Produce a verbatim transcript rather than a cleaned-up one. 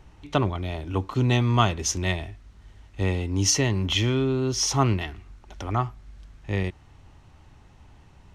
行ったのがねろくねんまえですね、えー、にせんじゅうさんねんだったかな、えー